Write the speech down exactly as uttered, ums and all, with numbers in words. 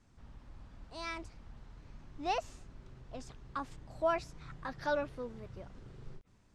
And this is, of course, a colorful video.